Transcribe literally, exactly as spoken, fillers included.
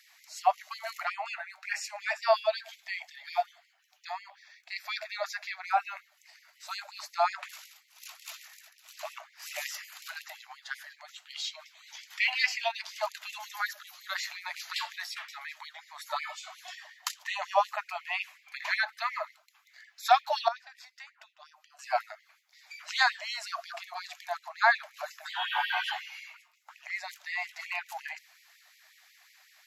Sobe pra mil grau, mano, e o preço mais da hora que tem, tá ligado? Então, quem for aqui da nossa quebrada, só encostar. Ó, C S, olha, tem de monte, já fez um monte de peixinho. Tem a chilena aqui, ó, que todo mundo mais procura. A chilena aqui tem um precinho também, pode encostar. Tem a roca também, obrigado, tá, mano? Só colar que aqui tem tudo, rapaziada. Linha lisa, ó, pra quem gosta de pinar com nylon, pode ter. Lisa tem, tem linha corrente.